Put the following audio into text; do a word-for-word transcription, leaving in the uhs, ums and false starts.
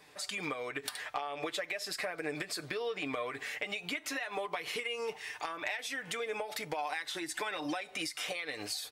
rescue mode, um, which I guess is kind of an invincibility mode, and you get to that mode by hitting, um, as you're doing the multi-ball, actually it's going to light these cannons